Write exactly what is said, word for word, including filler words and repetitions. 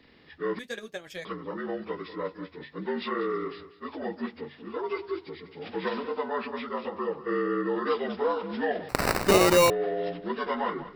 Ahorita le gusta el molleje. A mí me gustan los twistos. Entonces, es como twistos. ¿Y sabes los twistos esto? O sea, no está tan mal, yo pensé que iba a estar peor. Eh, ¿lo debería comprar? No. Pero no está tan mal.